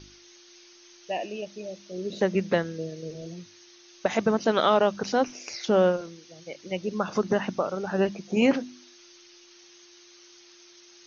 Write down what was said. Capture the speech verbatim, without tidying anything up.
لا، ليا فيها كويسة جدا يعني. بحب مثلا اقرا قصص، آه، يعني نجيب محفوظ ده بحب اقرا له حاجات كتير.